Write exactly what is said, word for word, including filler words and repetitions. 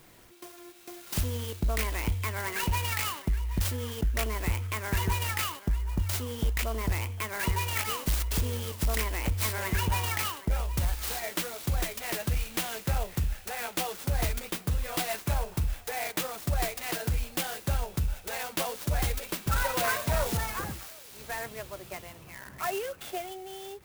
Will never ever run out. He will never ever run out. He will never ever run out. He will never ever run out. Go, bad girl swag, Natalie, none go. Lambo swag, make you do your ass go. Bad girl swag, Natalie, none go. Lambo swag, make you do your ass go. You better be able to get in here. Are you kidding me?